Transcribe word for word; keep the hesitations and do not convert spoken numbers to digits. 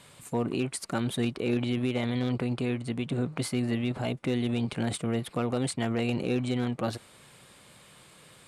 for it comes with eight G B RAM and one twenty-eight G B, two fifty-six G B, five twelve G B internal storage. Qualcomm Snapdragon eight Gen one processor.